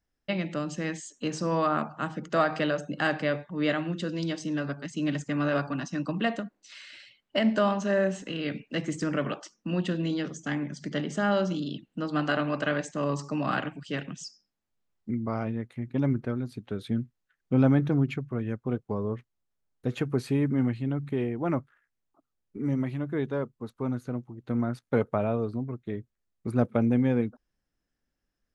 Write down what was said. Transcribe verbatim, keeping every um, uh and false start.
Entonces, eso a- afectó a que, los, a que hubiera muchos niños sin, las vac- sin el esquema de vacunación completo. Entonces, eh, existe un rebrote. Muchos niños están hospitalizados y nos mandaron otra vez todos como a refugiarnos. Vaya, qué, qué lamentable situación. Lo lamento mucho por allá por Ecuador. De hecho, pues sí, me imagino que, bueno, me imagino que ahorita pues pueden estar un poquito más preparados, ¿no? Porque pues la pandemia del